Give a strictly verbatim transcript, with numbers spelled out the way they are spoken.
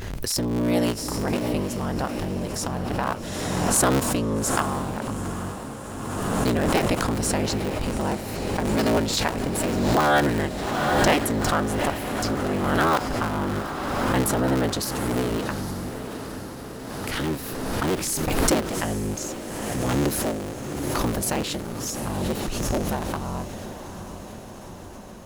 There's some really great things lined up that I'm really excited about. Some things are, um, you know, they're, they're conversations with people I've, I really wanted to chat with in season one, and the dates and times and stuff didn't really line up. Um, and some of them are just really um, kind of unexpected and wonderful conversations uh, with people that are